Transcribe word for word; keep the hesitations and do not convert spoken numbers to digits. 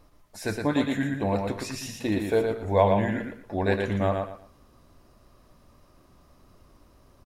Cette molécule dont la toxicité est faible voire nulle pour l'être humain.